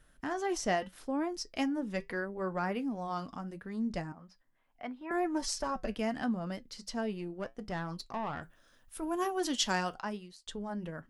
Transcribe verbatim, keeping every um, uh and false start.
As I said, Florence and the vicar were riding along on the green downs, and here I must stop again a moment to tell you what the downs are, for when I was a child I used to wonder.